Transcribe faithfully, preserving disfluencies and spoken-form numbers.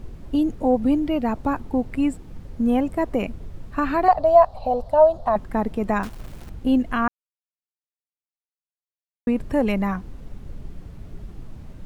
ᱤᱧ ᱳᱵᱷᱮᱱ ᱨᱮ ᱨᱟᱯᱟᱜ ᱠᱩᱠᱤᱡ ᱧᱮᱞ ᱠᱟᱛᱮ ᱦᱟᱦᱟᱲᱟᱜ ᱨᱮᱭᱟᱜ ᱦᱮᱞᱠᱟᱣᱤᱧ ᱟᱴᱠᱟᱨ ᱠᱮᱫᱟ ᱾ ᱤᱧ ᱟᱨ ᱵᱤᱨᱛᱷᱟᱹ ᱞᱮᱱᱟ ᱾